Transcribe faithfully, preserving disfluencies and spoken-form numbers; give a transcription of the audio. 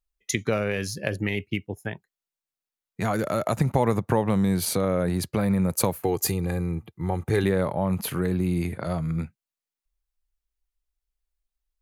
to go as as many people think. Yeah, I, I think part of the problem is uh, he's playing in the top fourteen, and Montpellier aren't really um,